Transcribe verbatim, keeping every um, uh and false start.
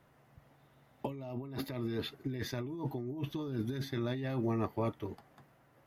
Hola, buenas tardes. Les saludo con gusto desde Celaya, Guanajuato.